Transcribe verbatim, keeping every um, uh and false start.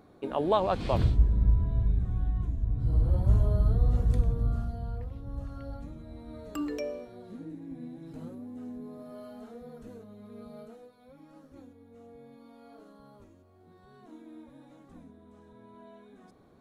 Allahu Akbar.